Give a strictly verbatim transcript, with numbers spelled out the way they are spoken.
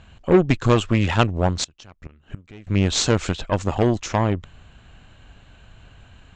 Oh, because we had once a chaplain who gave me a surfeit of the whole tribe.